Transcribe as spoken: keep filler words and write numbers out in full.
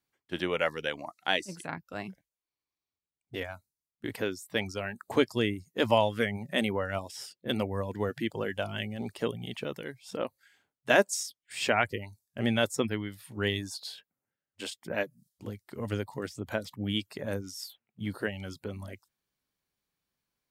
to do whatever they want. I see. Exactly. Yeah, because things aren't quickly evolving anywhere else in the world where people are dying and killing each other. So that's shocking. I mean, that's something we've raised just at like over the course of the past week as Ukraine has been like